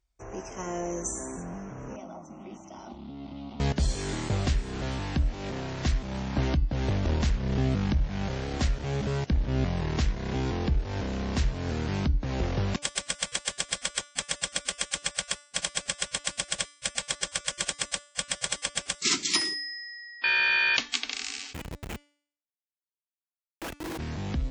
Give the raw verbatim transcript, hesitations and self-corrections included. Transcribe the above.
because we get lots of free stuff.